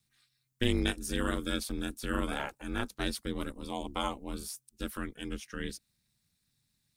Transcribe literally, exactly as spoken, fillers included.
being net zero this and net zero that. And that's basically what it was all about, was different industries.